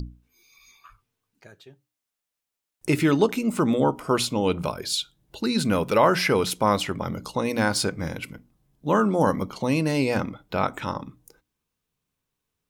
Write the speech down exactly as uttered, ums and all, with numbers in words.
Gotcha. If you're looking for more personal advice, please note that our show is sponsored by McLean Asset Management. Learn more at mclean a m dot com.